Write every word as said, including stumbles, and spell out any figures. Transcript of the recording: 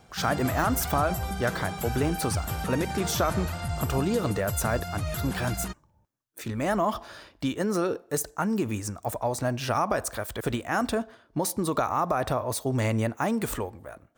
scheint im Ernstfall ja kein Problem zu sein. Alle Mitgliedstaaten kontrollieren derzeit an ihren Grenzen. Viel mehr noch, die Insel ist angewiesen auf ausländische Arbeitskräfte. Für die Ernte mussten sogar Arbeiter aus Rumänien eingeflogen werden.